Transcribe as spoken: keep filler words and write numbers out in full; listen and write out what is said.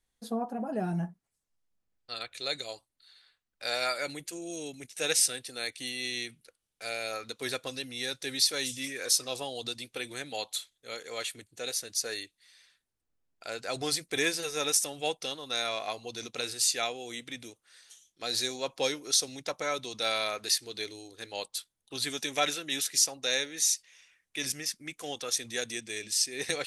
pessoal a trabalhar, né? Ah, que legal. É, é muito, muito interessante, né? Que é, depois da pandemia teve isso aí de essa nova onda de emprego remoto. Eu, eu acho muito interessante isso aí. É, algumas empresas elas estão voltando, né, ao ao modelo presencial ou híbrido, mas eu apoio, eu sou muito apoiador da, desse modelo remoto. Inclusive, eu tenho vários amigos que são devs, que eles me, me contam assim o dia a dia deles. Eu